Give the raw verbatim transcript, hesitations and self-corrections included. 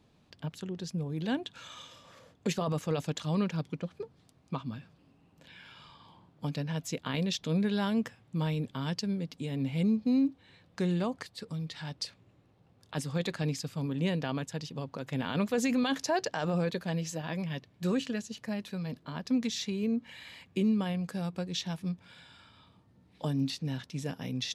absolutes Neuland. Ich war aber voller Vertrauen und habe gedacht, mach mal. Und dann hat sie eine Stunde lang meinen Atem mit ihren Händen gelockt und hat, also heute kann ich so formulieren, damals hatte ich überhaupt gar keine Ahnung, was sie gemacht hat, aber heute kann ich sagen, hat Durchlässigkeit für mein Atemgeschehen in meinem Körper geschaffen. Und nach dieser einen